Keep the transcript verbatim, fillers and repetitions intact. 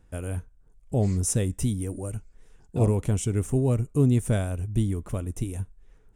om säg tio år. Och ja. Då kanske du får ungefär biokvalitet.